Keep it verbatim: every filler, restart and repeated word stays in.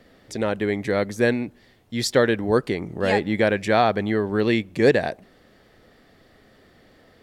to not doing drugs. Then you started working, right? Yeah. You got a job and you were really good at.